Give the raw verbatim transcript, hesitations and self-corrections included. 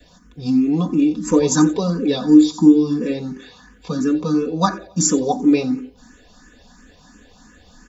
You know, for example, yeah, old school, and for example, what is a Walkman?